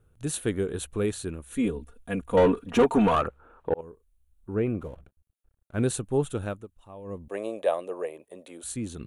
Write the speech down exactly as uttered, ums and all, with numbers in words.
This figure is placed in a field and called Jokumar, or rain god, and is supposed to have the power of bringing down the rain in due season.